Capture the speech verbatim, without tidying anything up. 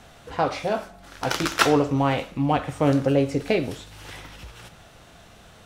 pouch here, I keep all of my microphone related cables.